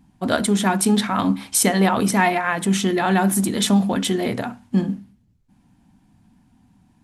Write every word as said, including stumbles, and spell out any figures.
的，就是要经常闲聊一下呀，就是聊聊自己的生活之类的。嗯。